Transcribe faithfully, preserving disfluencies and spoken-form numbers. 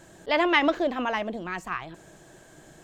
แล้วทำไมเมื่อคืนทำอะไรมันถึงมาสายคะ